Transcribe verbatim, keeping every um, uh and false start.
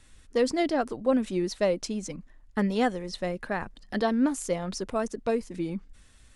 There's no doubt that one of you is very teasing, and the other is very crabbed, and I must say I'm surprised at both of you.